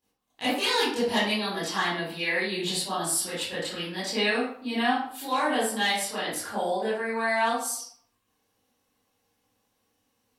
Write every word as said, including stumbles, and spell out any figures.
I feel like depending on the time of year, you just want to switch between the two, you know? Florida's nice when it's cold everywhere else.